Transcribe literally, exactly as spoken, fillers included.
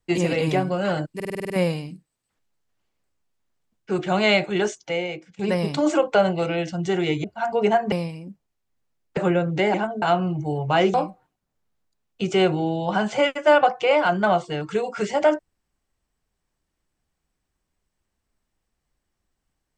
제가 얘기한 예예. 거는 네네. 그 병에 걸렸을 때 그 병이 네. 고통스럽다는 거를 전제로 얘기한 거긴 한데 네. 걸렸는데 한 다음 뭐 말겨 네. 이제 뭐 한 세 달밖에 안 남았어요. 그리고 그 세 달